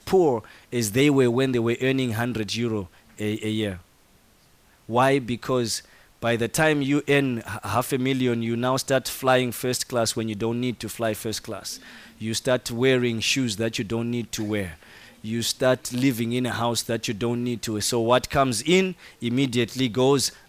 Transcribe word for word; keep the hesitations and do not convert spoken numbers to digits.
poor as they were when they were earning one hundred euro a, a year. Why? Because by the time you earn half a million, you now start flying first class when you don't need to fly first class. You start wearing shoes that you don't need to wear. You start living in a house that you don't need to. So what comes in immediately goes